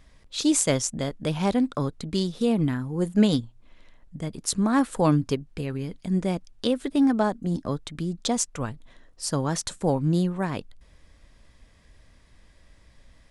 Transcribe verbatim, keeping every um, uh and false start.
She says that they hadn't ought to be here now with me, that it's my formative period and that everything about me ought to be just right so as to form me right.